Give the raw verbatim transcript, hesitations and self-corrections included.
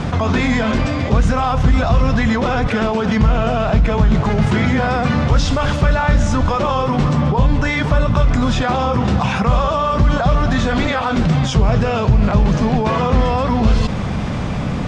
قضية وازرع في الأرض لواك ودماءك والكوفية، واشمخ فالعز قراره وامضي فالقتل شعاره، أحرار الأرض جميعا شهداء أو ثوار.